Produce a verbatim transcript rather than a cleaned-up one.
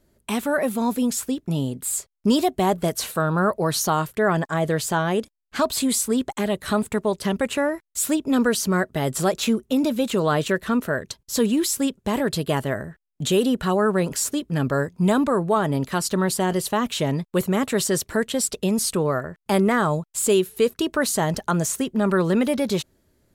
Ever-evolving sleep needs. Need a bed that's firmer or softer on either side? Helps you sleep at a comfortable temperature? Sleep Number Smart Beds let you individualize your comfort, so you sleep better together. J D Power ranks Sleep Number number one in customer satisfaction with mattresses purchased in-store. And now, save fifty percent on the Sleep Number Limited Edition.